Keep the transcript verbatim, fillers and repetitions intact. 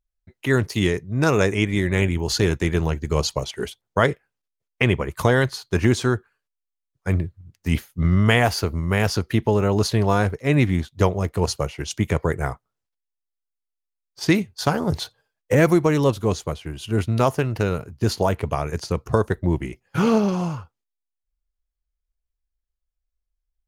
guarantee you, none of that eighty or ninety will say that they didn't like the Ghostbusters, right? Anybody, Clarence, the Juicer, and the massive, massive people that are listening live, any of you don't like Ghostbusters, speak up right now. See? Silence. Everybody loves Ghostbusters. There's nothing to dislike about it. It's the perfect movie.